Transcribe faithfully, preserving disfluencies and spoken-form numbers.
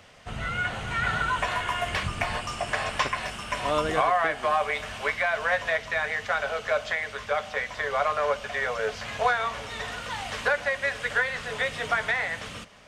Oh, they got All right, Bob, we, we got rednecks down here trying to hook up chains with duct tape, too. I don't know what the deal is. Well, duct tape is the greatest invention by man.